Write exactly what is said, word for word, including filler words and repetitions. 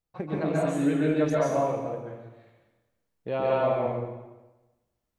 Genau, Steven Universe gab's auch noch. Ja, Mann.